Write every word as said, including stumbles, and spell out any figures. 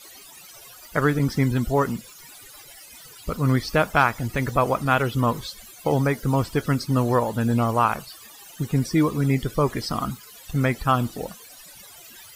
Everything seems important. But when we step back and think about what matters most, what will make the most difference in the world and in our lives, we can see what we need to focus on, to make time for.